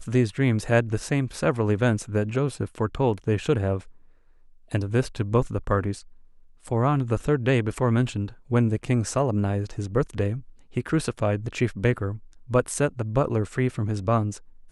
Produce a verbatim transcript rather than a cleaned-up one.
these dreams had the same several events that Joseph foretold they should have, and this to both the parties. For on the third day before mentioned, when the king solemnized his birthday, he crucified the chief baker, but set the butler free from his bonds,